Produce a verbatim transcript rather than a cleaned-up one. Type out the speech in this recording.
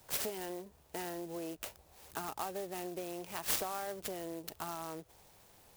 thin and weak, uh, other than being half-starved and um,